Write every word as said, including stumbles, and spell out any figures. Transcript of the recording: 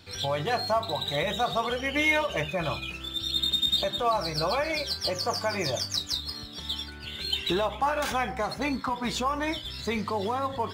Pues ya está, porque esa ha sobrevivido, este no. Esto es así, ¿lo veis? Esto es calidad. Los paros arrancan cinco pichones, cinco huevos por